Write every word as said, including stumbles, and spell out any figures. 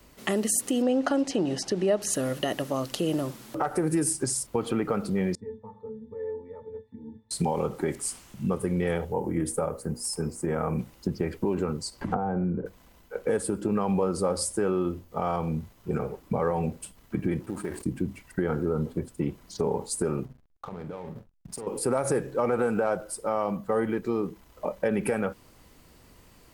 And the steaming continues to be observed at the volcano. Activities is virtually continuing where we have a few small earthquakes, nothing near what we used to have since since the um, since the explosions. And S O two numbers are still um, you know around between two fifty to three hundred fifty, so still coming down. So so that's it. Other than that, um, very little uh, any kind of